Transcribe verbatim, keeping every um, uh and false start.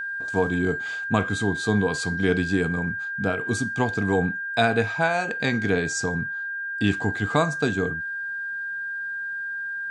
var det ju Marcus Olsson då som gled igenom där. Och så pratade vi om, är det här en grej som I F K Kristianstad gör